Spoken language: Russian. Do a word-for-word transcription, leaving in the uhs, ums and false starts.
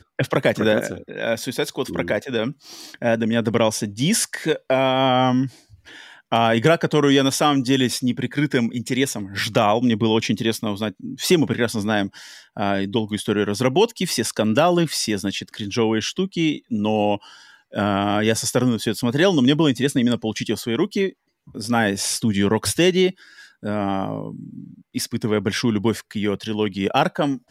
В прокате, в прокате? да. Suicide Squad в прокате, mm-hmm. да. До меня добрался диск. А, а, игра, которую я на самом деле с неприкрытым интересом ждал. Мне было очень интересно узнать. Все мы прекрасно знаем а, долгую историю разработки, все скандалы, все, значит, кринжовые штуки, но а, я со стороны все это смотрел, но мне было интересно именно получить ее в свои руки, зная студию Rocksteady, Uh, испытывая большую любовь к ее трилогии Arkham,